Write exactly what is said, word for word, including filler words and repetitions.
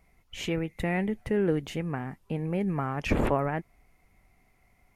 She returned to Iwo Jima in mid-March for a